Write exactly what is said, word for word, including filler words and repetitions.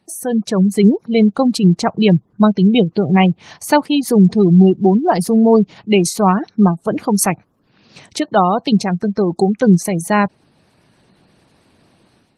sơn chống dính lên công trình trọng điểm mang tính biểu tượng này sau khi dùng thử mười bốn loại dung môi để xóa mà vẫn không sạch. Trước đó, tình trạng tương tự cũng từng xảy ra